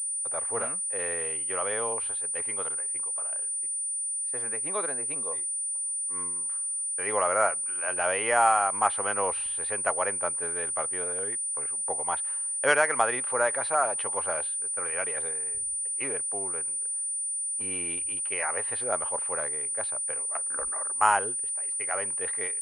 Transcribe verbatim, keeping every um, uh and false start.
Matar fuera. Uh-huh. eh, y yo la veo sesenta y cinco treinta y cinco para el City. ¿sesenta y cinco treinta y cinco? Sí. Mm, te digo la verdad, la, la veía más o menos sesenta cuarenta antes del partido de hoy, pues un poco más. Es verdad que el Madrid fuera de casa ha hecho cosas extraordinarias, eh, el Liverpool, en, y, y que a veces era mejor fuera que en casa, pero lo normal, estadísticamente, es que